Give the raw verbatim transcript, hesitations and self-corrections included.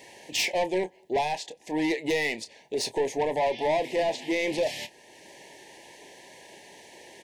of their last three games. This, of course, one of our broadcast games. Uh,